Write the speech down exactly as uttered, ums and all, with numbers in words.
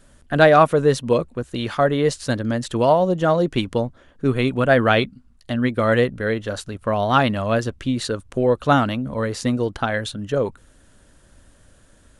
And I offer this book with the heartiest sentiments to all the jolly people who hate what I write and regard it, very justly for all I know, as a piece of poor clowning or a single tiresome joke.